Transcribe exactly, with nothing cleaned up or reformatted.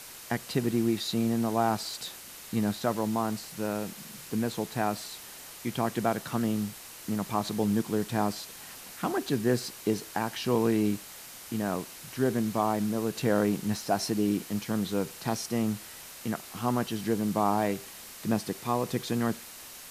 activity we've seen in the last, you know, several months, the the missile tests. You talked about a coming, you know, possible nuclear test. How much of this is actually, you know, driven by military necessity in terms of testing? You know, how much is driven by domestic politics in North